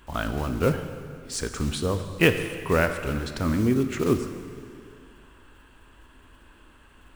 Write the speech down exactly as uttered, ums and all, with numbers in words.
I wonder, he said to himself, if Grafton is telling me the truth.